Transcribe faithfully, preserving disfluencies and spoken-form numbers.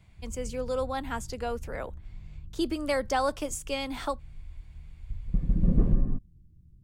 experiences your little one has to go through. Keeping their delicate skin helps